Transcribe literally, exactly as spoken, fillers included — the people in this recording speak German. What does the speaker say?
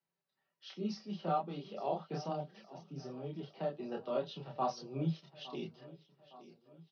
Schließlich habe ich auch gesagt, dass diese Möglichkeit in der deutschen Verfassung nicht besteht.